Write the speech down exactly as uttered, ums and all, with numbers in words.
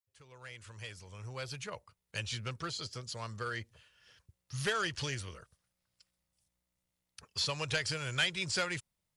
to Lorraine from Hazelden, who has a joke. And she's been persistent, so I'm very, very pleased with her. Someone texted in, in nineteen seventy-four,